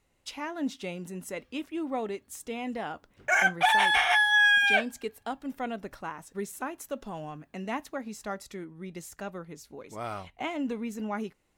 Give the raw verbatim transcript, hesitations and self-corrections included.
challenged James and said, if you wrote it, stand up and recite it. James gets up in front of the class, recites the poem, and that's where he starts to rediscover his voice. Wow. And the reason why he